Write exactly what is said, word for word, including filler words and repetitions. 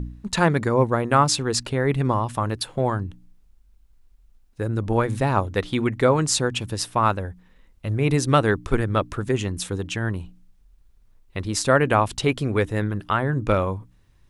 Time ago, a rhinoceros carried him off on its horn. Then the boy vowed that he would go in search of his father and made his mother put him up provisions for the journey. And he started off taking with him an iron bow